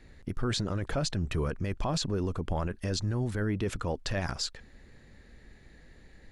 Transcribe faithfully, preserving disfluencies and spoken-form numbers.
A person unaccustomed to it may possibly look upon it as no very difficult task.